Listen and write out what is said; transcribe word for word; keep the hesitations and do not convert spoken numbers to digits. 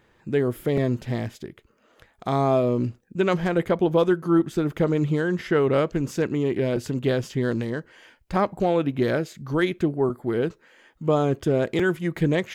They are fantastic. Um, then I've had a couple of other groups that have come in here and showed up and sent me uh, some guests here and there. Top quality guests, great to work with, but uh, Interview Connection